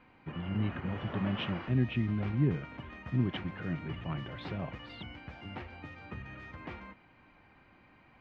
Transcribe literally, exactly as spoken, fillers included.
for the unique multidimensional energy milieu in which we currently find ourselves.